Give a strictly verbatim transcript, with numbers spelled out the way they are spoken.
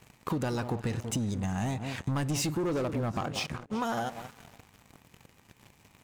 dalla copertina, eh, ma di sicuro dalla prima pagina. Ma